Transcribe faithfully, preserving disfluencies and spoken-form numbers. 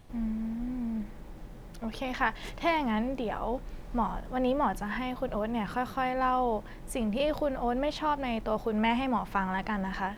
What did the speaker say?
อืมโอเคค่ะถ้าอย่างนั้นเดี๋ยวหมอวันนี้หมอจะให้คุณโอ๊ตเนี่ยค่อยๆเล่าสิ่งที่คุณโอ๊ตไม่ชอบในตัวคุณแม่ให้หมอฟังแล้วกันนะคะ